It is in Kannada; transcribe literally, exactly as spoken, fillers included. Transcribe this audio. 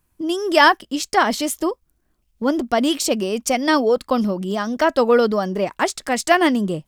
ನಿಂಗ್ಯಾಕ್ ಇಷ್ಟ್ ಅಶಿಸ್ತು?! ಒಂದ್ ಪರೀಕ್ಷೆಗೆ ಚೆನ್ನಾಗ್ ಓದ್ಕೊಂಡ್ಹೋಗಿ ಅಂಕ ತಗೊಳೋದು ಅಂದ್ರೆ ಅಷ್ಟ್ ಕಷ್ಟನಾ ನಿಂಗೆ?!